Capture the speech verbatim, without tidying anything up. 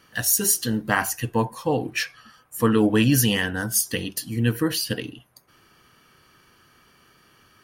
assistant basketball coach for Louisiana State University.